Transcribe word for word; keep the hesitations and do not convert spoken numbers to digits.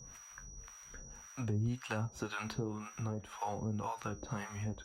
The heat lasted until nightfall, and all that time we had